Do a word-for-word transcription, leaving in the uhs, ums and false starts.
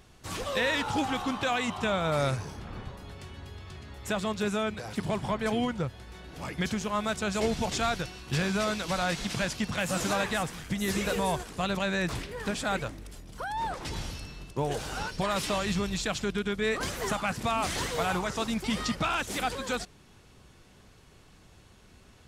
Et il trouve le counter hit. Euh... Sergent Jason qui prend le premier round. Mais toujours un match à zéro pour Chad. Jason, voilà, qui presse, qui presse, hein, c'est dans la carte. Puni évidemment par le brevet de Chad. Bon, pour l'instant, il joue, il cherche le deux deux B. Ça passe pas. Voilà, le White Standing Kick qui passe. Il rate le Just.